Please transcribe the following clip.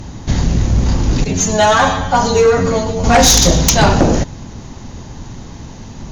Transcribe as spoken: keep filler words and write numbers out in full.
It's not a lyrical question. No.